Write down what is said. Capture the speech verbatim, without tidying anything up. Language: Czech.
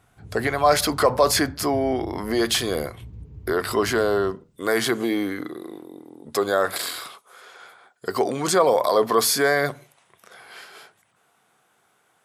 taky nemáš tu kapacitu věčně. Jakože, ne, že by to nějak jako umřelo, ale prostě